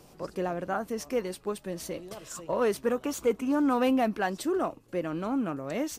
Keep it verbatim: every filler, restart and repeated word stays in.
Porque la verdad es que después pensé, oh, espero que este tío no venga en plan chulo, pero no, no lo es.